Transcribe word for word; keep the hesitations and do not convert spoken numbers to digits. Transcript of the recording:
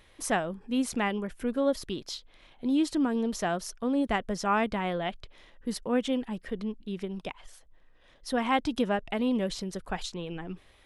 So, these men were frugal of speech, and used among themselves only that bizarre dialect whose origin I couldn't even guess. So I had to give up any notions of questioning them.